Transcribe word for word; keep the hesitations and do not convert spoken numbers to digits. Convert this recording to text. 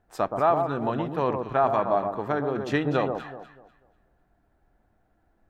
Zaprawny monitor prawa bankowego. Dzień dobry.